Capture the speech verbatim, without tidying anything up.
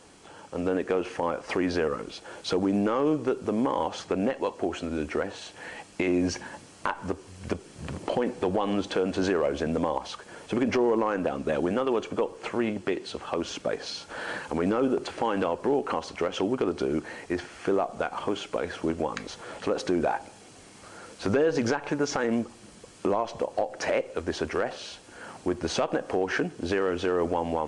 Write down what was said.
and then it goes five, three zeros. So we know that the mask, the network portion of the address, is at the, the point the ones turn to zeros in the mask. So we can draw a line down there. In other words, we've got three bits of host space. And we know that to find our broadcast address, all we've got to do is fill up that host space with ones. So let's do that. So there's exactly the same last octet of this address with the subnet portion, zero zero one one